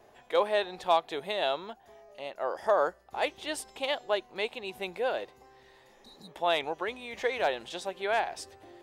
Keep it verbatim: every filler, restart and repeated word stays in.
Go ahead and talk to him, and or her. I just can't, like, make anything good. Plane, we're bringing you trade items, just like you asked.